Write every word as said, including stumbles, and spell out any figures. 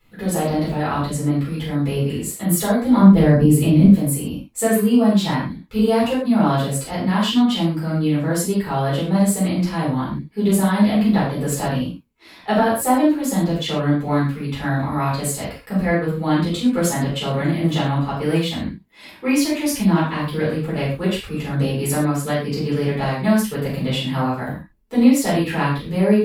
Doctors identify autism in preterm babies and start them on therapies in infancy, says Li-Wen Chen, pediatric neurologist at National Cheng Kung University College of Medicine in Taiwan, who designed and conducted the study. About seven percent of children born preterm are autistic, compared with one to two percent of children in the general population. Researchers cannot accurately predict which preterm babies are most likely to be later diagnosed with the condition, however. The new study tracked very